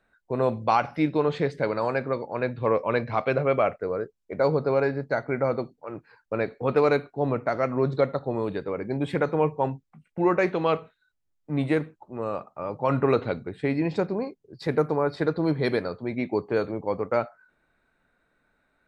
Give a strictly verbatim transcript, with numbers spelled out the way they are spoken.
কোনো বাড়তির কোনো শেষ থাকবে না, অনেক রকম অনেক ধর অনেক ধাপে ধাপে বাড়তে পারে। এটাও হতে পারে যে চাকরিটা হয়তো অন- মানে হতে পারে কমে, টাকার রোজগারটা কমেও যেতে পারে, কিন্তু সেটা তোমার কম, পুরোটাই তোমার নিজের কন্ট্রোলে থাকবে সেই জিনিসটা। তুমি সেটা তোমার সেটা তুমি ভেবে নাও তুমি কি করতে চাও, তুমি কতটা